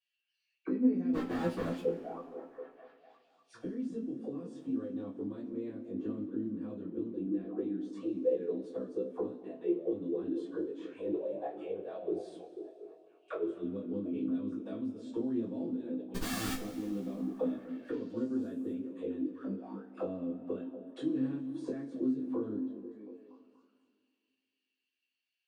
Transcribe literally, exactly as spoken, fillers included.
They may have a passion. It's a very simple philosophy right now from Mike Mayock and John Gruden, how they're building that Raiders team, and it all starts up front, and they won the line of scrimmage handily in that game. That was that was really what won the game. That was that was the story of all of it. I think we talked a little about uh, Phillip Rivers, I think, and uh, but two and a half sacks was it for?